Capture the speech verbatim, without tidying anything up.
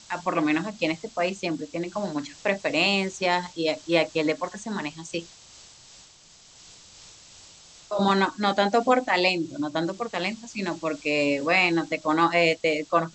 ah, por lo menos aquí en este país, siempre tienen como muchas preferencias y, a- y aquí el deporte se maneja así. Como no, no tanto por talento, no tanto por talento, sino porque, bueno, te, cono eh, te conozco